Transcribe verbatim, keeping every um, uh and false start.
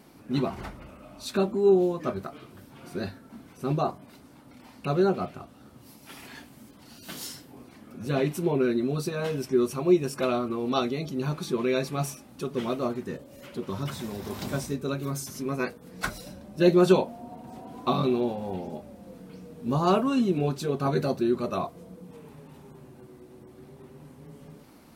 にばん四角を食べたですね。さんばん食べなかった。じゃあいつものように申し訳ないですけど、寒いですから、あのまあ元気に拍手お願いします。ちょっと窓開けてちょっと拍手の音を聞かせていただきます。すいません。じゃあ行きましょう。あのー、丸い餅を食べたという方、